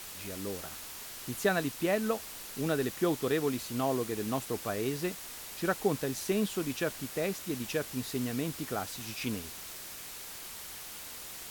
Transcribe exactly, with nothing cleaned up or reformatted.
oggi allora. Tiziana Lippiello, una delle più autorevoli sinologhe del nostro paese, ci racconta il senso di certi testi e di certi insegnamenti classici cinesi.